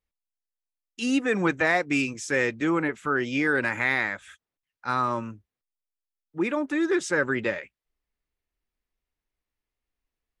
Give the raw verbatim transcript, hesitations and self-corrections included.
even with that being said, doing it for a year and a half, um, we don't do this every day.